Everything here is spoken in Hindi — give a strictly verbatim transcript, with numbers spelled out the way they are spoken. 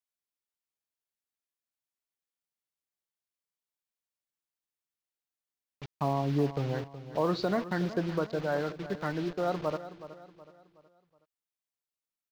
हाँ ये तो है। और उससे ना ठंड से भी बचा जाएगा, क्योंकि ठंड भी तो यार बर्फ